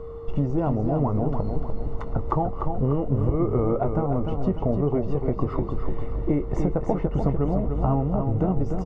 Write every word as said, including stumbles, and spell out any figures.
utiliser à un moment ou un autre quand on veut euh, atteindre un objectif, quand on veut réussir quelque chose. Et cette approche est tout simplement à un moment d'investir.